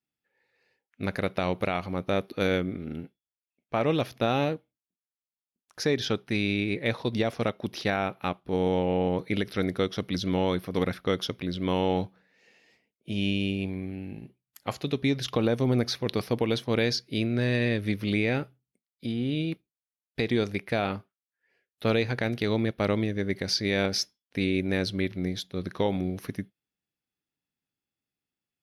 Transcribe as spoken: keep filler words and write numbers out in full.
να κρατάω πράγματα. Ε, Παρ' όλα αυτά, ξέρεις ότι έχω διάφορα κουτιά από ηλεκτρονικό εξοπλισμό ή φωτογραφικό εξοπλισμό. Η... Αυτό το οποίο δυσκολεύομαι να ξεφορτωθώ πολλές φορές είναι βιβλία ή περιοδικά. Τώρα είχα κάνει και εγώ μια παρόμοια διαδικασία στη Νέα Σμύρνη, στο δικό μου φοιτητικό